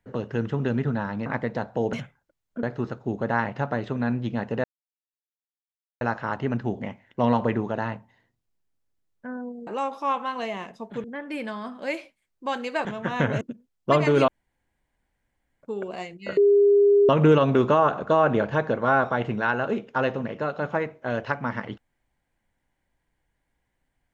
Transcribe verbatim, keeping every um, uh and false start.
เปิดเทอมช่วงเดือนมิถุนายนเงี้ยอาจจะจัดโปร back to school ก็ได้ถ้าไปช่วงนั้นหญิงอาจจะได้ราคาที่มันถูกไงลองลองไปดูก็ได้เออรอบคอบมากเลยอ่ะขอบคุณนั่นดีเนาะเอ้ยบอลนี้แบบมากๆเลย ลไม่องงั้นดูหญิลอง งถูกอะไรเงี้ยลองดูลองดูก็ก็เดี๋ยวถ้าเกิดว่าไปถึงร้านแล้วเอ้ยอะไรตรงไหนก็ค่อยๆเอ่อทักมาหาอีก